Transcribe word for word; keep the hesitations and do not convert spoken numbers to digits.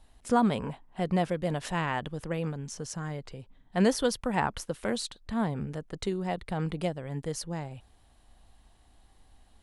Slumming had never been a fad with Raymond's society, and this was perhaps the first time that the two had come together in this way.